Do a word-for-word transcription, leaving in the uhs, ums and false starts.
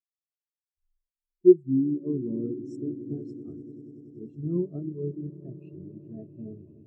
Give me, O Lord, a steadfast heart, which no unworthy affection may drag down.